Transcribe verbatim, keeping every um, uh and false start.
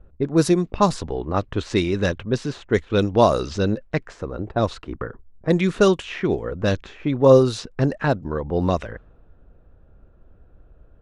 it was impossible not to see that Missus Strickland was an excellent housekeeper, and you felt sure that she was an admirable mother.